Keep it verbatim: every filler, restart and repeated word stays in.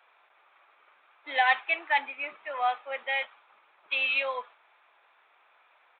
Plotkin continues to work with the Stereo